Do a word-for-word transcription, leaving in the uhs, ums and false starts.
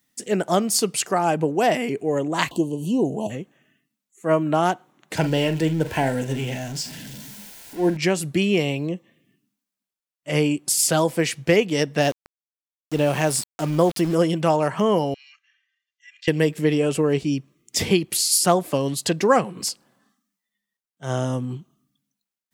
an unsubscribe away, or a lack of a view away, from not commanding the power that he has, or just being a selfish bigot that, you know, has a multi-million dollar home and can make videos where he tapes cell phones to drones. Um,